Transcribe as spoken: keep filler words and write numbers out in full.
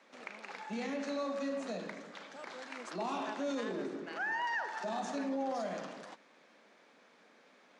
D'Angelo Vincent. Lock Food. Dawson Warren.